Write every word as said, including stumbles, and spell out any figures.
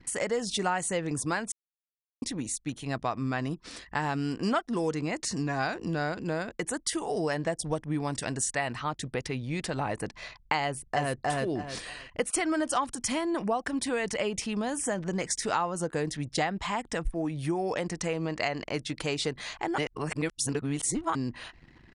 It is July Savings Month. To be speaking about money, um, not lauding it. No, no, no. It's a tool, and that's what we want to understand, how to better utilize it as a as, tool. Uh, uh, it's ten minutes after ten. Welcome to it, A-Teamers. And the next two hours are going to be jam-packed for your entertainment and education. And